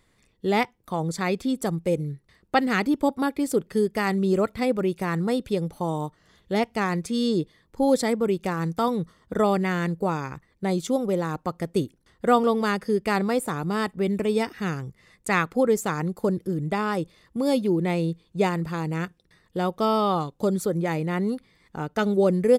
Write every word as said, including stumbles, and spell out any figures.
และของใช้ที่จำเป็นปัญหาที่พบมากที่สุดคือการมีรถให้บริการไม่เพียงพอและการที่ผู้ใช้บริการต้องรอนานกว่าในช่วงเวลาปกติรองลงมาคือการไม่สามารถเว้นระยะห่างจากผู้โดยสารคนอื่นได้เมื่ออยู่ในยานพาหนะแล้วก็คนส่วนใหญ่นั้นกังวลเรื่อง